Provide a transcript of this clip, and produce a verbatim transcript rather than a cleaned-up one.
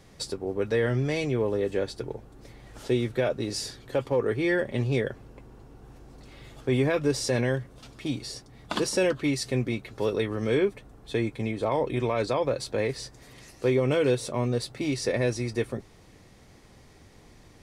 adjustable, but they are manually adjustable. So you've got these cup holder here and here, but you have this center piece. This center piece can be completely removed, so you can use all utilize all that space. But you'll notice on this piece it has these different